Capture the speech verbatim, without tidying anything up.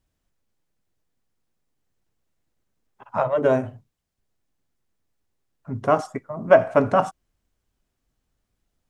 Ah, ma dai, fantastico. Beh, fantastico.